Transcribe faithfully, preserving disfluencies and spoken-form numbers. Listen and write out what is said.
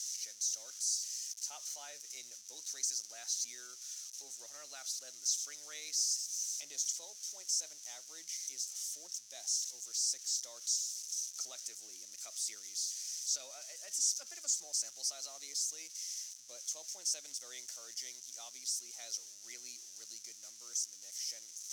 gen starts. Top five in both races last year, over one hundred laps led in the spring race, and his twelve point seven average is fourth best over six starts collectively in the Cup Series. So uh, it's a, a bit of a small sample size, obviously, but twelve point seven is very encouraging. He obviously has really, really good numbers in the next gen